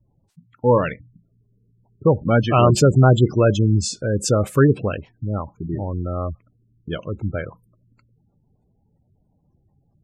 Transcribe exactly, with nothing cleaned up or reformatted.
Alrighty. Cool. Magic um, so it's Magic Legends. It's uh, free to play now on uh, yep. Open Beta.